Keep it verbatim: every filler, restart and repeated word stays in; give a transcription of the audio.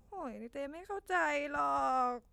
โอ้ยนี่เต้ไม่เข้าใจหรอก